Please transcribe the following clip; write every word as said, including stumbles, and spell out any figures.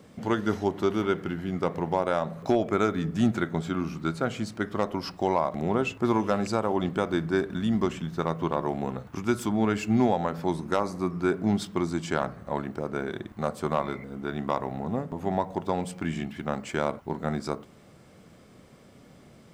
Proiect de hotărâre privind aprobarea cooperării dintre Consiliul Județean și Inspectoratul Școlar Mureș pentru organizarea Olimpiadei de Limbă și Literatura Română. Județul Mureș nu a mai fost gazdă de unsprezece ani a Olimpiadei Naționale de Limba Română. Vom acorda un sprijin financiar organizat